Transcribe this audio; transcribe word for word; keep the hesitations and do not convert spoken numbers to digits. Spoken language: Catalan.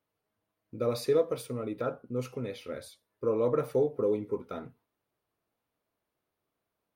De la seva personalitat no es coneix res, però l'obra fou prou important.